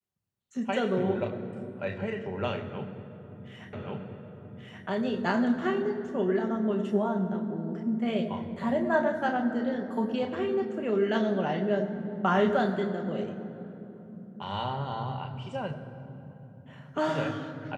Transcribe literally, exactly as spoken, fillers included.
진짜 파인애플이 너무 올라 아니 파인애플 올라가 있다고? 아니 나는 파인애플 올라간 걸 좋아한다고. 근데 어. 다른 나라 사람들은 거기에 파인애플이 올라간 걸 알면 말도 안 된다고 해. 아 아 아 피자 피자요? 아. 아